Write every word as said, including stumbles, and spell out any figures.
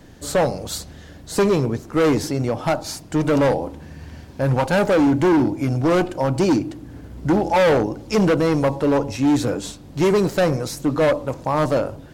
songs, singing with grace in your hearts to the Lord. And whatever you do in word or deed, do all in the name of the Lord Jesus, giving thanks to God the Father